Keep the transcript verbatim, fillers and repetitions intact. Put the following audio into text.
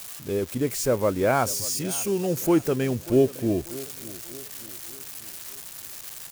Eu queria que você avaliasse se isso não foi também um pouco